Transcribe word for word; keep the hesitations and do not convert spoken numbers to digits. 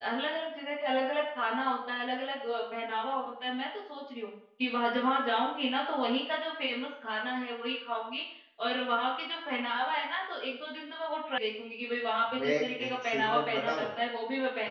अलग-अलग जगह के अलग-अलग खाना होता है, अलग-अलग अ, पहनावा होता है। मैं तो सोच रही हूँ कि वहाँ जब वहाँ जाऊँगी ना तो वहीं का जो फेमस खाना है वही खाऊँगी, और वहाँ के जो पहनावा है ना तो एक दो दिन तो मैं वो ट्राई देखूंगी कि भाई वहाँ पे मैं जिस तरीके का एक पहनावा सीक्रेट पहना बताऊं? जाता है वो भी मैं पहन